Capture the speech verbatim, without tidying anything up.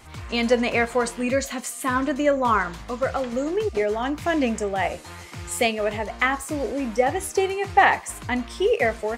And in the Air Force, leaders have sounded the alarm over a looming year-long funding delay, saying it would have absolutely devastating effects on key Air Force